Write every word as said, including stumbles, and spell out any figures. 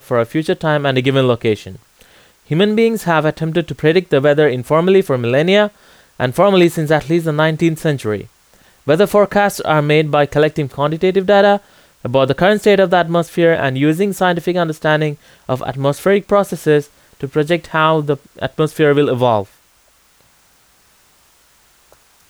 for a future time and a given location. Human beings have attempted to predict the weather informally for millennia and formally since at least the nineteenth century. Weather forecasts are made by collecting quantitative data about the current state of the atmosphere and using scientific understanding of atmospheric processes to project how the atmosphere will evolve.